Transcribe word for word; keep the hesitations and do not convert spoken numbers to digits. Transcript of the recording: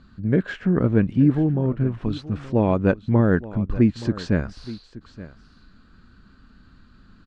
The mixture of an evil motive was the flaw that marred complete success.